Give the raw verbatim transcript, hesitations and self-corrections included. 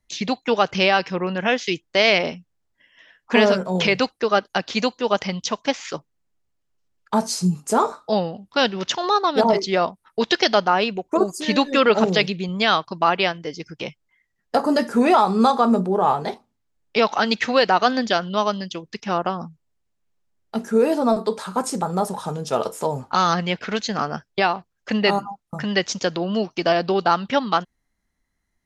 기독교가 돼야 결혼을 할 수 있대. 그래서 헐, 어. 개독교가, 아, 기독교가 된 척 했어. 아, 진짜? 어, 그냥 뭐 척만 야, 하면 되지, 야. 어떻게 나 나이 먹고 그렇지. 기독교를 어. 갑자기 믿냐? 그 말이 안 되지, 그게. 야, 근데 교회 안 나가면 뭐라 안 해? 야, 아니, 교회 나갔는지 안 나갔는지 어떻게 알아? 아, 교회에서 난 또 다 같이 만나서 가는 줄 알았어. 아, 아니야, 그러진 않아. 야, 근데, 아, 근데 진짜 너무 웃기다. 야, 너 남편 만,